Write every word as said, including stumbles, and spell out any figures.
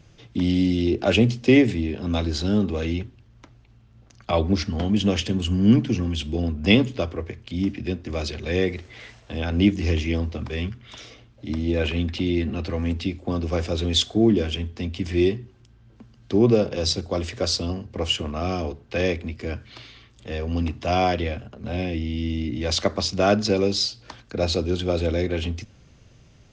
E a gente teve, analisando aí alguns nomes, nós temos muitos nomes bons dentro da própria equipe, dentro de Várzea Alegre, né, a nível de região também. E a gente, naturalmente, quando vai fazer uma escolha, a gente tem que ver toda essa qualificação profissional, técnica, é, humanitária, né, e, e as capacidades, elas, graças a Deus, em Várzea Alegre, a gente